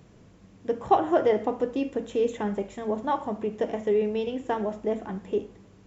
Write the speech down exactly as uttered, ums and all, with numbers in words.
the court heard that the property purchase transaction was not completed as the remaining sum was left unpaid